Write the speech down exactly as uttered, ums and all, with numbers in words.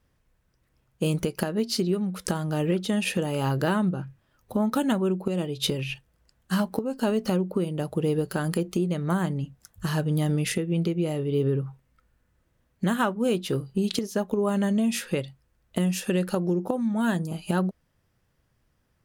Ente kabekyi eri omu kutangarira eki enshura yagamba kwonka nabwe erikwerarekyerera ahakuba ekaba etarikwenda kureebeka nk'etiine maani aha binyamaishwa ebindi ebyabireebireho. N'ahabw'ekyo yikiriza kurwana n'enshuhere, enshuhere ekaguruka omu mwanya yagu